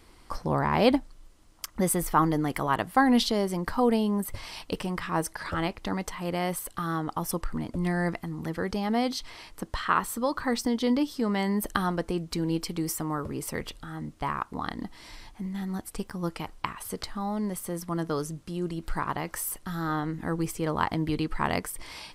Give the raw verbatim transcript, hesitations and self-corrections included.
chloride. This is found in like a lot of varnishes and coatings. It can cause chronic dermatitis, um, also permanent nerve and liver damage. It's a possible carcinogen to humans, um, but they do need to do some more research on that one. And then let's take a look at acetone. This is one of those beauty products, um, or we see it a lot in beauty products.